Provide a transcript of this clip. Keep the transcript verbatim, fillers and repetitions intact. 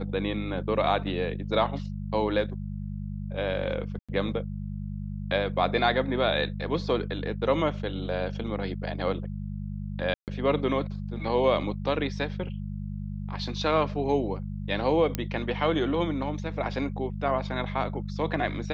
فالتانيين دور قعد ي- يزرعهم هو ولاده. آه، فجامده. آه، بعدين عجبني بقى ال- بص، هو ال- الدراما في الفيلم رهيبه، يعني هقول لك. آه، في برضه نقطه ان هو مضطر يسافر عشان شغفه هو، يعني هو بي كان بيحاول يقول لهم ان هو مسافر عشان الكو بتاعه عشان يلحقكم، بس هو كان مسافر